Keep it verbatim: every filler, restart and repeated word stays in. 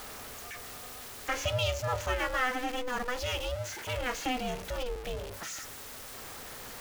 Asimismo fue la madre de Norma Jennings en la serie Twin Peaks.